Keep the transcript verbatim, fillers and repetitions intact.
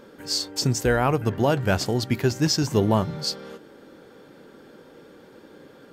since they're out of the blood vessels because this is the lungs.